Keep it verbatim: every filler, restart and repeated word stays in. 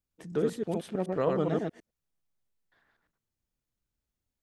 doze pontos pra prova, né?